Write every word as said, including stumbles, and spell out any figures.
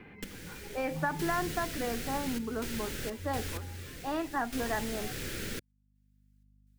Esta planta crece en los bosques secos, en afloramientos.